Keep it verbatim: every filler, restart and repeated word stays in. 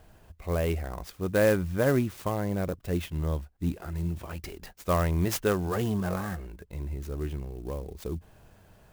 Playhouse for their very fine adaptation of The Uninvited, starring Mister Ray Milland in his original role. So